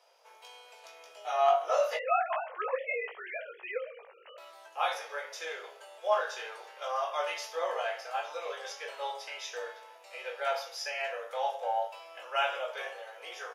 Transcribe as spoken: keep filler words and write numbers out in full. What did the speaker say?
Uh, another thing I really hate for you guys to see I usually bring two, one or two, uh, are these throw rags, and I literally just get an old t-shirt and either grab some sand or a golf ball and wrap it up in there, and these are